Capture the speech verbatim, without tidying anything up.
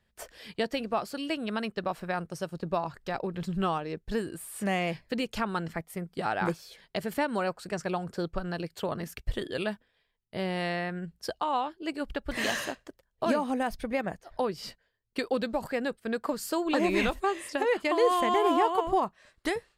Jag tänker bara, så länge man inte bara förväntar sig att få tillbaka ordinarie pris. Nej. För det kan man faktiskt inte göra. Nej. För fem år är också ganska lång tid på en elektronisk pryl. Ehm, så ja, lägg upp det på det sättet. Oj. Jag har löst problemet. Oj. Gud, och du bara sken upp för nu kom solen ja, in genom fönstret. Jag vet, jag lyser. Det är det jag kom på. Du,